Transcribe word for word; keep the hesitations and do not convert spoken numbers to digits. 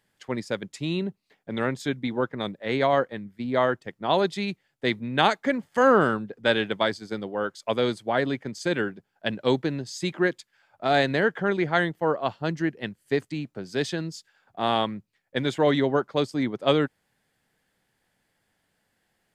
twenty seventeen, and they're understood to be working on A R and V R technology. They've not confirmed that a device is in the works, although it's widely considered an open secret. Uh, and they're currently hiring for one hundred fifty positions. Um, in this role, you'll work closely with other